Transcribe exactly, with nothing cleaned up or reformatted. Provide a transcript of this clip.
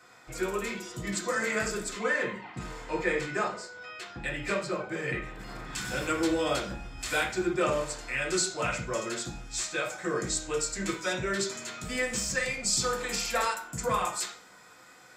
Utility, you'd swear he has a twin. Okay, he does. And he comes up big. And number one, back to the Dubs and the Splash Brothers. Steph Curry splits two defenders. The insane circus shot drops.